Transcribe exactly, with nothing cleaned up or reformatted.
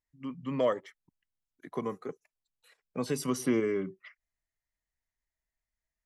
do, do norte econômica. Eu não sei se você